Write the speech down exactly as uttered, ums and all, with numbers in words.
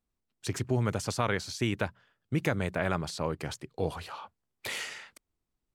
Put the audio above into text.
Siksi puhumme tässä sarjassa siitä, mikä meitä elämässä oikeasti ohjaa.